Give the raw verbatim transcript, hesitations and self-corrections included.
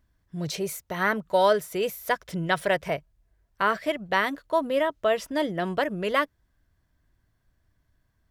मुझे spam call से सख्त नफरत है। आखिर बैंक को मेरा पर्सनल नंबर मिला